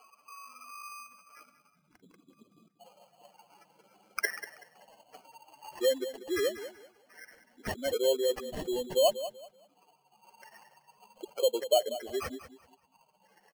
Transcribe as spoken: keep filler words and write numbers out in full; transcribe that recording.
Then the today, you can all the other ones on. The couple's back in position.